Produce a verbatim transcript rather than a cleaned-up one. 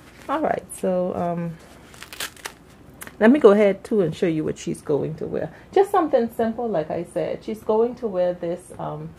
All right, so um, let me go ahead too and show you what she's going to wear. Just something simple, like I said. She's going to wear this um,